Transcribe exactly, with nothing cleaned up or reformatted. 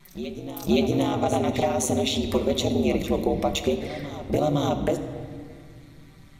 Jediná, jediná vada na kráse naší podvečerní rychlokoupačky byla má bez...